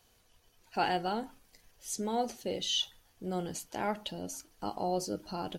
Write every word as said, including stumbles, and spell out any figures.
However, small fish known as darters are also part